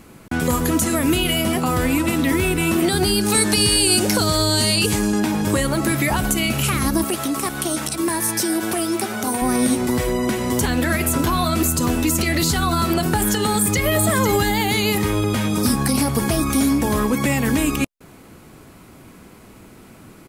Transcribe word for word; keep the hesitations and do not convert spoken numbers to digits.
Welcome to our meeting. Are you into reading? No need for being coy. We'll improve your uptake. Have a freaking cupcake and must you bring a boy. Time to write some columns. Don't be scared to show them. The festival stays away. You can help with baking or with banner making.